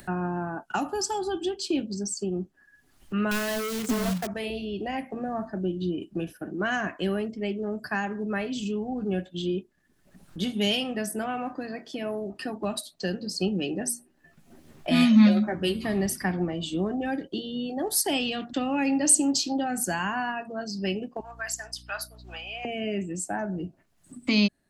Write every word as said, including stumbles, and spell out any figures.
a alcançar os objetivos, assim. Mas eu acabei, né, como eu acabei de me formar, eu entrei num cargo mais júnior de, de vendas, não é uma coisa que eu, que eu gosto tanto, assim, vendas. É, uhum. Eu acabei entrando nesse cargo mais júnior e não sei, eu tô ainda sentindo as águas, vendo como vai ser nos próximos meses, sabe? Sim.